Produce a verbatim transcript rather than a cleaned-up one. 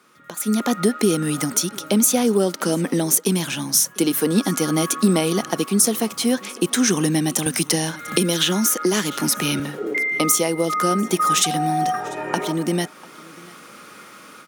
Parce qu'il n'y a pas deux P M E identiques, M C I WorldCom lance Émergence. Téléphonie, internet, email, avec une seule facture et toujours le même interlocuteur. Émergence, la réponse P M E. M C I WorldCom, décrochez le monde. Appelez-nous dès maintenant.